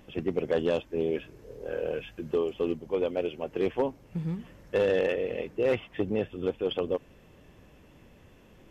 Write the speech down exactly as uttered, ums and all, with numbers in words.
εκεί πυρκαγιά στη, στη, στο, στο τοπικό διαμέρισμα Τρίφο mm-hmm. ε, και έχει ξεκινήσει το τελευταίο σαράντα